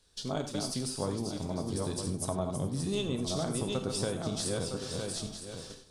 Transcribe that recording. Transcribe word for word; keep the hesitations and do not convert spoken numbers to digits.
начинает вести свою, там, она, эти национальное объединение, и начинается вот эта вся этническая